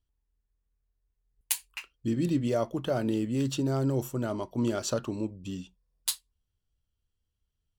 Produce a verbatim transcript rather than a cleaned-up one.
bibiri byakutaano eby'ekinaana ofuna amakumi asatu mu bbiri.